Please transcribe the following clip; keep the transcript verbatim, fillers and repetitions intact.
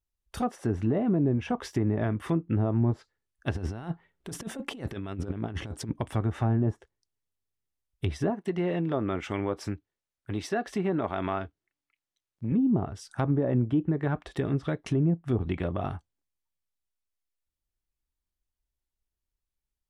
trotz des lähmenden Schocks, den er empfunden haben muss, als er sah, dass der verkehrte Mann seinem Anschlag zum Opfer gefallen ist. »Ich sagte dir in London schon, Watson, und ich sag's dir hier noch einmal. Niemals haben wir einen Gegner gehabt, der unserer Klinge würdiger war.«